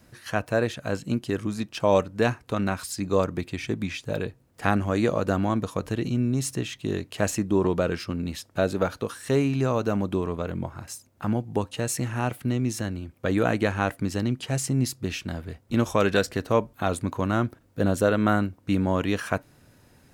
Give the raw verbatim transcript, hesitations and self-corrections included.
خطرش از این که روزی چهارده تا نخ سیگار بکشه بیشتره. تنهایی آدما هم به خاطر این نیستش که کسی دور و برشون نیست. بعضی وقتا خیلی آدم دور و بر ما هست، اما با کسی حرف نمیزنیم و یا اگه حرف میزنیم کسی نیست بشنوه. اینو خارج از کتاب عرض میکنم. به نظر من بیماری خط